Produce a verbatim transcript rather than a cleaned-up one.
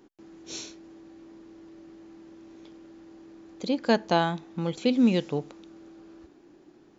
три кота мультфильм ютуб